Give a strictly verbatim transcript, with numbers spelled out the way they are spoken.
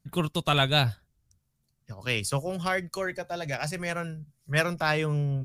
Kurto talaga. Okay, so kung hardcore ka talaga, kasi meron meron tayong